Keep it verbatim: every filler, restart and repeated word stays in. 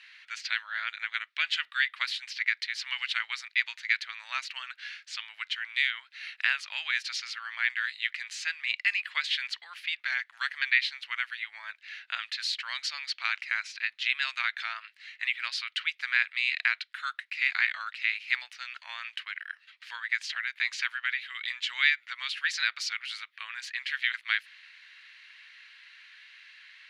this time around, and I've got a bunch of great questions to get to, some of which I wasn't able to get to in the last one, some of which are new. As always, just as a reminder, you can send me any questions or feedback, recommendations, whatever you want, um, to strongsongspodcast at gmail dot com, and you can also tweet them at me at Kirk, K I R K, Hamilton on Twitter. Before we get started, thanks to everybody who enjoyed the most recent episode, which is a bonus interview with my